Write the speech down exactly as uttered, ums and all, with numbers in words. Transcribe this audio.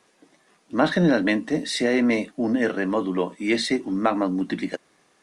Más generalmente, sea M un R módulo y S un magma multiplicador.